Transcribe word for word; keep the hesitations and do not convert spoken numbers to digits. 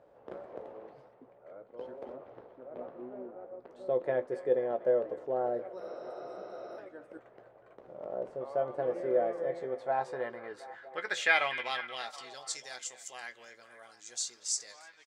Snow Cactus getting out there with the flag. Uh, some seven Tennessee guys. Actually, what's fascinating is look at the shadow on the bottom left. You don't see the actual flag waving around. You just see the stick.